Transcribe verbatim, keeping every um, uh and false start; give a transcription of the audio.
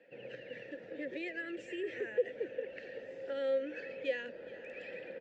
Your Vietnam Sea hat. Um, yeah.